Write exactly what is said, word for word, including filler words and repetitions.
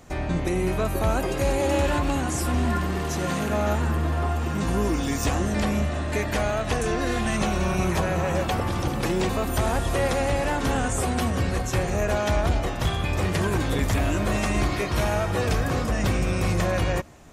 बेवफा तेरा मासूम चेहरा भूल जाने के काबिल नहीं है। बेवफा तेरा मासूम चेहरा भूल जाने के काबिल नहीं है।